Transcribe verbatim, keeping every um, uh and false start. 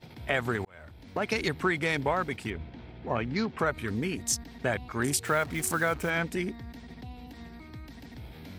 everywhere, like at your pregame barbecue. While you prep your meats, that grease trap you forgot to empty